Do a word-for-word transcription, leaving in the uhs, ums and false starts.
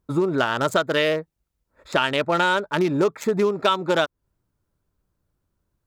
अजून ल्हान आसात रे? शाणेपणान आनी लक्ष दिवन काम करात.